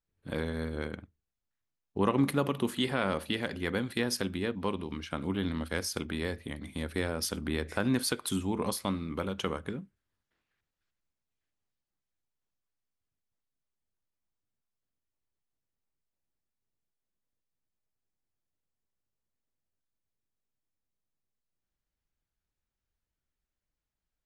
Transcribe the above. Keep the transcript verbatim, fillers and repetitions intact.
آه، ورغم كده برضو فيها فيها اليابان فيها سلبيات برضو، مش هنقول ان ما فيهاش سلبيات، يعني هي فيها سلبيات. هل نفسك تزور اصلا بلد شبه كده؟